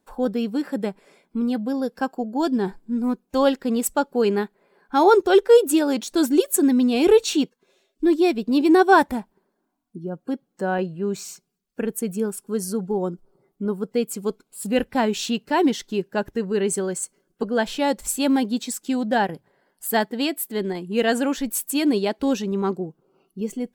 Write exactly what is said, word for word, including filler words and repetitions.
Входа и выхода мне было как угодно, но только неспокойно. А он только и делает, что злится на меня и рычит. Но я ведь не виновата. «Я пытаюсь», — процедил сквозь зубы он. «Но вот эти вот сверкающие камешки, как ты выразилась, поглощают все магические удары. Соответственно, и разрушить стены я тоже не могу. Если